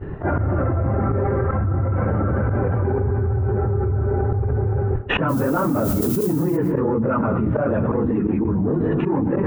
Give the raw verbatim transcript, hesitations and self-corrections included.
Șambelan Baghezului nu este o dramatizare a prozei lui Urmuz, ci un text